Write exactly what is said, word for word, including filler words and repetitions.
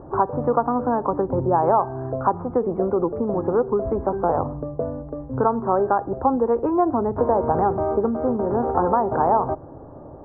가치주가 상승할 것을 대비하여 가치주 비중도 높인 모습을 볼 수 있었어요. 그럼 저희가 이 펀드를 일 년 전에 투자했다면 지금 수익률은 얼마일까요?